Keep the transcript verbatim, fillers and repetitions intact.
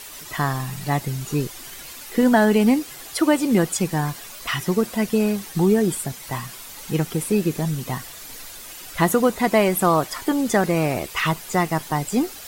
다라든지 그 마을에는 초가집 몇 채가 다소곳하게 모여 있었다. 이렇게 쓰이기도 합니다. 다소곳하다에서 첫 음절에 다자가 빠진